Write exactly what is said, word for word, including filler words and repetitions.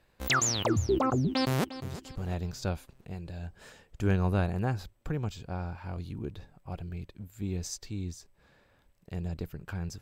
Just keep on adding stuff and uh, doing all that, and that's pretty much uh, how you would automate V S Ts and uh, different kinds of